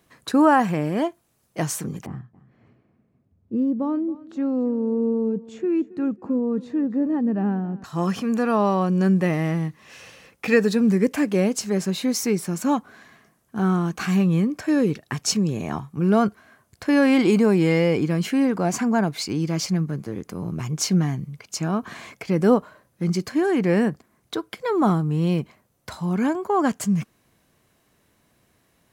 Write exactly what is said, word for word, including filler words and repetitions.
좋아해 였습니다. 이번 주 추위 뚫고 출근하느라 더 힘들었는데 그래도 좀 느긋하게 집에서 쉴 수 있어서 어, 다행인 토요일 아침이에요. 물론 토요일, 일요일 이런 휴일과 상관없이 일하시는 분들도 많지만 그렇죠? 그래도 왠지 토요일은 쫓기는 마음이 덜한 것 같은 느낌.